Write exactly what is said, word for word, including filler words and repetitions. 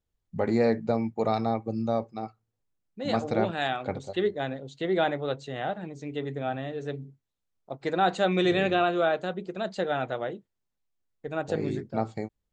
बढ़िया एकदम पुराना बंदा अपना नहीं मस्त वो रैप है, करता उसके भी है। गाने उसके भी गाने बहुत अच्छे हैं यार, हनी सिंह के भी तो गाने हैं जैसे। अब कितना अच्छा मिलीनियर वही गाना जो आया था अभी, कितना अच्छा गाना था भाई, कितना अच्छा भाई म्यूजिक इतना था। फेमस